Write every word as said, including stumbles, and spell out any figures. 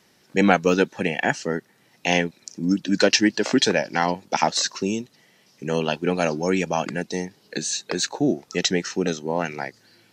me and my brother put in effort, and we, we got to reap the fruits of that. Now the house is clean, you know, like we don't gotta worry about nothing. It's it's cool. You have to make food as well, and like